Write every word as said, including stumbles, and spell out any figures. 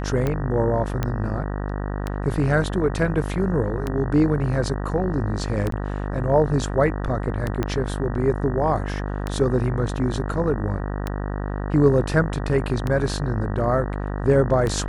train more often than not. If he has to attend a funeral, it will be when he has a cold in his head, and all his white pocket handkerchiefs will be at the wash, so that he must use a colored one. He will attempt to take his medicine in the dark, thereby